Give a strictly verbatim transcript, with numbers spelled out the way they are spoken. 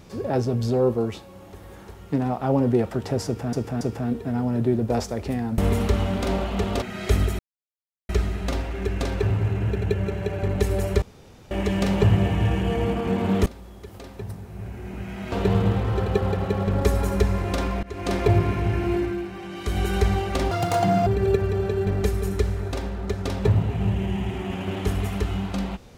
as observers. You know, I want to be a participant, participant, and I want to do the best I can.